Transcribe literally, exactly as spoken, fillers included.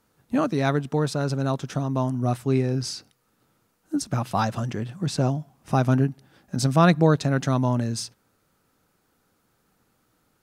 You know what the average bore size of an alto trombone roughly is? It's about five hundred or so, five hundred. And symphonic bore tenor trombone is